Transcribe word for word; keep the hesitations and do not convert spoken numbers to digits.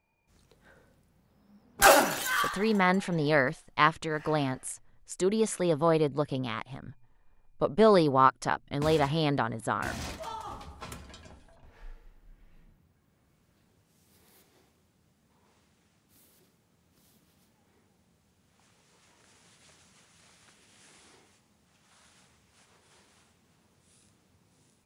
The three men from the earth, after a glance, studiously avoided looking at him. But Billy walked up and laid a hand on his arm.